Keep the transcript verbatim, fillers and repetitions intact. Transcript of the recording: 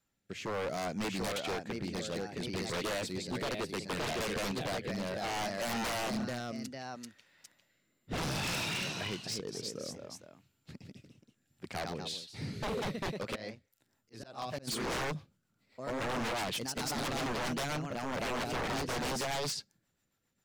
For sure, uh, maybe sure, next year uh, could be his like his big breakout season. We got to get Big Ben back in there. And um, I hate to say this though, the Cowboys. Okay, is that offense real? Or oh my gosh, it's not a rundown, but I want to throw out there, guys.